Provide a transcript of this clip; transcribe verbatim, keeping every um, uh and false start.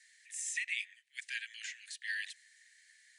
sitting with that emotional experience.